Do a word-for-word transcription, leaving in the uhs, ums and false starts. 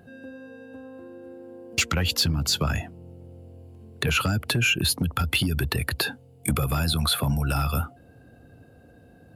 Sprechzimmer zwei. Der Schreibtisch ist mit Papier bedeckt, Überweisungsformulare,